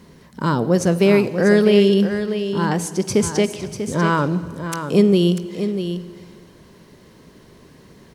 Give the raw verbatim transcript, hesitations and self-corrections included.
Uh, was a very uh, was early, a very early uh, statistic, uh, statistic um, um, in the in the